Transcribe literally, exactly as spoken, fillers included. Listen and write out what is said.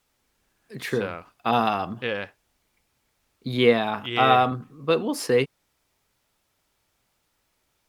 True. So, Um yeah. Yeah, Yeah. um, but we'll see.